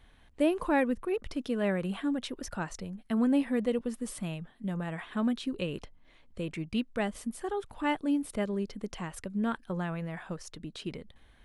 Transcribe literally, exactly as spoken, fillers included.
They inquired with great particularity how much it was costing, and when they heard that it was the same, no matter how much you ate, they drew deep breaths and settled quietly and steadily to the task of not allowing their host to be cheated.